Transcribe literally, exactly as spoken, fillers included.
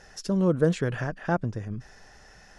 Still no adventure had ha- happened to him.